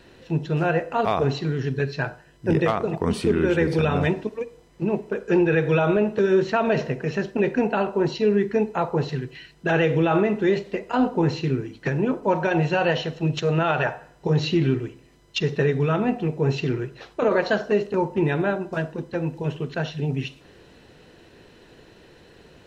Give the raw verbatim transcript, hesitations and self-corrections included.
funcționare alt a. Consiliu Județean. În, de, a, în Consiliul regulamentului, da. Nu, în regulament se amestecă, se spune când al Consiliului, când a Consiliului. Dar regulamentul este al Consiliului, că nu e organizarea și funcționarea Consiliului, ci este regulamentul Consiliului. Mă rog, aceasta este opinia mea, mai putem consulta și lingviștii.